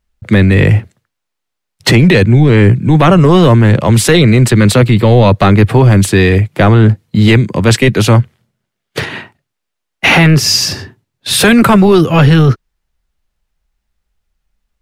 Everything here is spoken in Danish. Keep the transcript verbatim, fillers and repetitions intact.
man øh, tænkte, at nu, øh, nu var der noget om, øh, om sagen, indtil man så gik over og bankede på hans øh, gamle hjem. Og hvad skete der så? Hans søn kom ud og hed